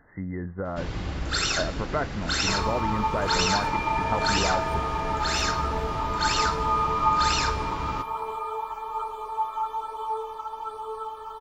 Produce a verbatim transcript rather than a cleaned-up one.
She is uh, a professional. She knows all the insights on the market. She can help you out.